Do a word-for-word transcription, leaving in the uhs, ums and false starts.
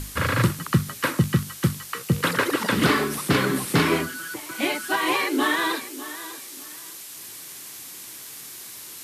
F M